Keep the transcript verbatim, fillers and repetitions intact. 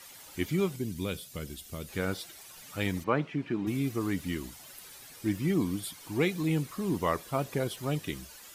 If you have been blessed by this podcast, I invite you to leave a review. Reviews greatly improve our podcast ranking